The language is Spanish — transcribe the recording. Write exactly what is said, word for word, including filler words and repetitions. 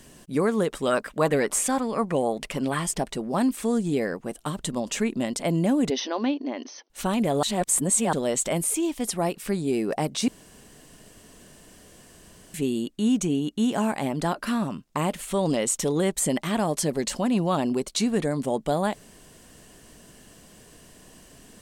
Your lip look, whether it's subtle or bold, can last up to one full year with optimal treatment and no additional maintenance. Find a lash specialist and see if it's right for you at Juvederm dot com. Add fullness to lips in adults over twenty-one with Juvederm Volbella.